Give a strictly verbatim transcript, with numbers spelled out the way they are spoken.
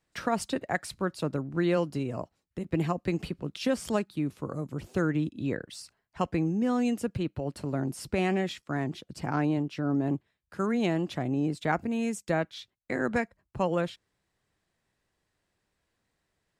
Trusted experts are the real deal. They've been helping people just like you for over thirty years, helping millions of people to learn Spanish, French, Italian, German, Korean, Chinese, Japanese, Dutch, Arabic, Polish.